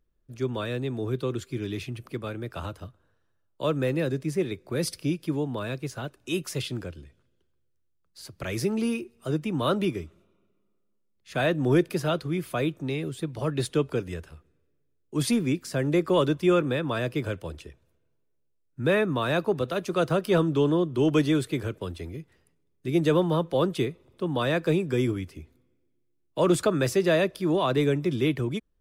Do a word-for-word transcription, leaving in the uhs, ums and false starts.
जो माया ने मोहित और उसकी रिलेशनशिप के बारे में कहा था, और मैंने अदिति से रिक्वेस्ट की कि वो माया के साथ एक सेशन कर ले। सरप्राइजिंगली अदिति मान भी गई। शायद मोहित के साथ हुई फाइट ने उसे बहुत डिस्टर्ब कर दिया था। उसी वीक संडे को अदिति और मैं माया के घर पहुंचे। मैं माया को बता चुका था कि हम दोनों दो बजे उसके घर पहुंचेंगे, लेकिन जब हम वहां पहुंचे तो माया कहीं गई हुई थी और उसका मैसेज आया कि वो आधे घंटे लेट होगी